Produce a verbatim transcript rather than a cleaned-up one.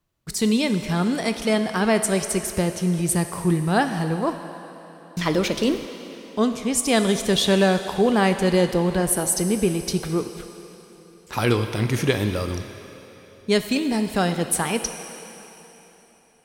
Funktionieren kann, erklären Arbeitsrechtsexpertin Lisa Kulmer, hallo. Hallo Jacqueline. Und Christian Richter-Schöller, Co-Leiter der Doda Sustainability Group. Hallo, danke für die Einladung. Ja, vielen Dank für eure Zeit.